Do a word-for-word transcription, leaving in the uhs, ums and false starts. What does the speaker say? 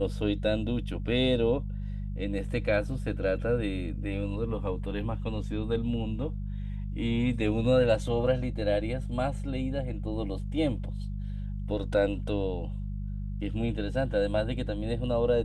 no soy tan ducho, pero en este caso se trata de, de uno de los autores más conocidos del mundo y de una de las obras literarias más leídas en todos los tiempos. Por tanto, es muy interesante, además de que también es una obra de